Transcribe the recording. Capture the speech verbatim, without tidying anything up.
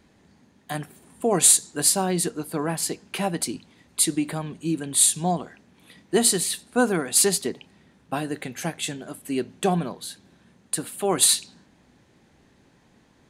and force the size of the thoracic cavity to become even smaller. This is further assisted by the contraction of the abdominals to force